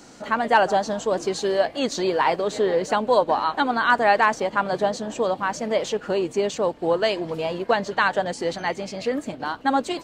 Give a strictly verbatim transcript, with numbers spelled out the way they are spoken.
他们家的专升硕其实一直以来都是香饽饽啊。那么呢，阿德莱大学他们的专升硕的话，现在也是可以接受国内五年一贯制大专的学生来进行申请的。那么具体